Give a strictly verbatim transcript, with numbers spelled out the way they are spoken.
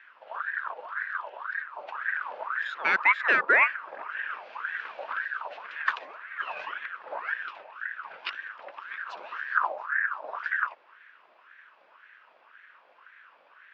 Snapper, snapper.